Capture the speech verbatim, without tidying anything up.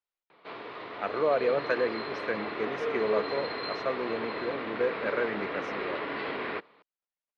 Arloari abantailak ikusten genizkiolako azaldu genituen gure errebindikazioak.